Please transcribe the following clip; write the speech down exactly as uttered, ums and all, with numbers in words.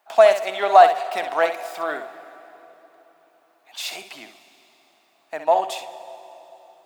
plants in your life can break through and shape you and mold you.